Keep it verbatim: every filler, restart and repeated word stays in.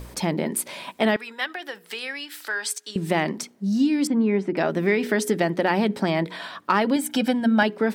attendance. And I remember the very first event, years and years ago, the very first event that I had planned, I was given the microphone